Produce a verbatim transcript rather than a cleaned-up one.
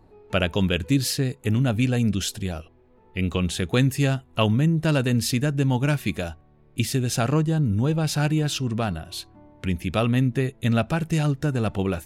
para convertirse en una vila industrial. En consecuencia, aumenta la densidad demográfica y se desarrollan nuevas áreas urbanas, principalmente en la parte alta de la población.